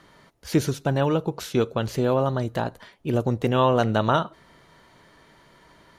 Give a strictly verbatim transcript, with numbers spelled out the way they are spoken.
Si suspeneu la cocció quan sigueu a la meitat i la continueu l'endemà,